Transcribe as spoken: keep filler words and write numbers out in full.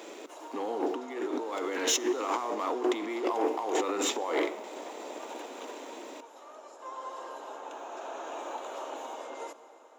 No, two years ago I when I shifted the house, my old T V all, all sudden spoiled.